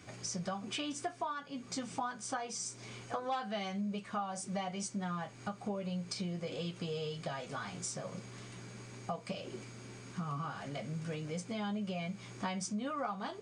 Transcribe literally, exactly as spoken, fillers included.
So don't change the font into font size eleven because that is not according to the A P A guidelines. So, okay. Uh-huh. Let me bring this down again. Times New Roman.